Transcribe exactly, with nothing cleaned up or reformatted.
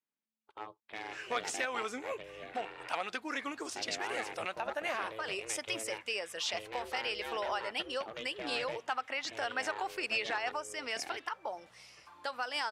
Pode ser, Wilson. Bom, tava no teu currículo que você tinha experiência, então não tava tão errado. Falei, você tem certeza, chefe? Confere. Ele falou, olha, nem eu, nem eu tava acreditando, mas eu conferi, já é você mesmo. Falei, tá bom. Então, valendo?